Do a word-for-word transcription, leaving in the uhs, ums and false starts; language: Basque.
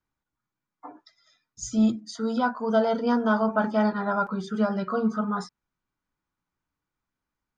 Zuiako udalerrian dago parkearen Arabako isurialdeko informazio zentroa.